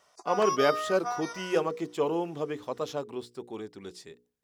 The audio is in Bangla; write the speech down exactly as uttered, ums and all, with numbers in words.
আমার ব্যবসার ক্ষতি আমাকে চরমভাবে হতাশাগ্রস্ত করে তুলেছে।